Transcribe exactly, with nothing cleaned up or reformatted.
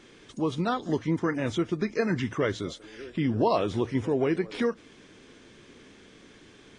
was not looking for an answer to the energy crisis. He was looking for a way to cure